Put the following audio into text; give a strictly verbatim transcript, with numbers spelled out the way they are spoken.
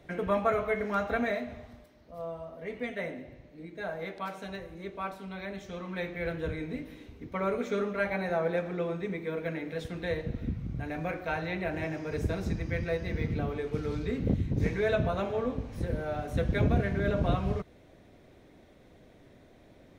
Front bumper ఒకటి మాత్రమే repaint అయింది, మిగతా ఏ పార్ట్స్ అనేది ఏ పార్ట్స్ ఉన్నా కానీ షోరూమ్లో వేయించడం జరిగింది. ఇప్పటివరకు షోరూమ్ ట్రాక్ అనేది అవైలబుల్లో ఉంది. మీకు ఎవరికైనా ఇంట్రెస్ట్ ఉంటే నా నెంబర్కి కాల్ చేయండి, అన్నయ్య నెంబర్ ఇస్తాను. సిద్దిపేటలో అయితే వెహికల్ అవైలబుల్లో ఉంది. రెండు వేల పదమూడు సెప్టెంబర్ రెండు వేల పదమూడు